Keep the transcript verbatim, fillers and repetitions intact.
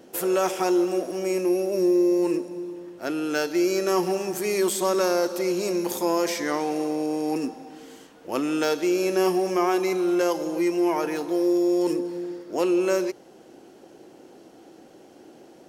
أفلح المؤمنون الذين هم في صلاتهم خاشعون والذين هم عن اللغو معرضون والذين